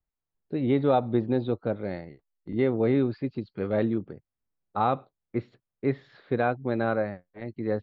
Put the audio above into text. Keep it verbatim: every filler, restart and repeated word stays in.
तो ये जो आप बिजनेस जो कर रहे हैं, ये वही उसी चीज पे, वैल्यू पे। आप इस इस फिराक में ना रहे हैं कि जैसे